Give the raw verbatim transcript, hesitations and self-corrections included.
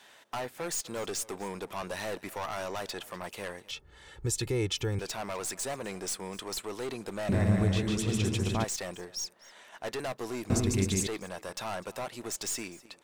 I first noticed the wound upon the head before I alighted from my carriage. Mister Gage, during the time I was examining this wound, was relating the manner in which he was injured to the bystanders. I did not believe Mister Gage's statement at that time, but thought he was deceived.